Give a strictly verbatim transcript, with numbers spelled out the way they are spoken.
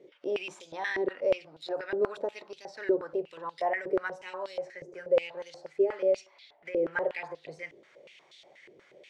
y diseñar. Eh, lo que más me gusta hacer quizás son logotipos, aunque ahora lo que más hago es gestión de redes sociales, de marcas, de presencia